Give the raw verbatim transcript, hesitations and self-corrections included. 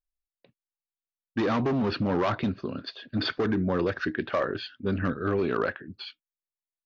The album was more rock-influenced and sported more electric guitars than her earlier records.